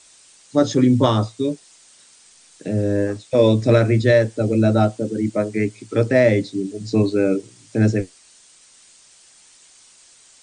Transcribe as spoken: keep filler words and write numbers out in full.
faccio l'impasto, eh, ho tutta la ricetta, quella adatta per i pancake proteici, non so se te ne sei